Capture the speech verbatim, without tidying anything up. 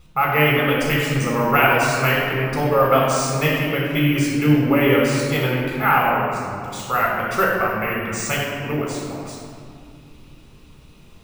I gave imitations of a rattlesnake and told her about Snaky McPhee's new way of skinning cows and described the trip I made to Saint Louis once.